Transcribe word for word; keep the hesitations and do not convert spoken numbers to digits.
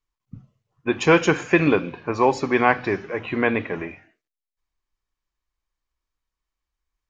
The Church of Finland has also been active ecumenically.